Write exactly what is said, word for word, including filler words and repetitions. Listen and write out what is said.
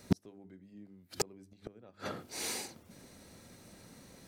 se to objeví v televizních novinách.